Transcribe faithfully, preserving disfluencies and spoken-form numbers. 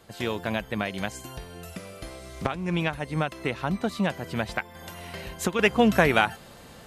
話を伺ってまいります。番組が始まって半年が経ちました。そこで今回は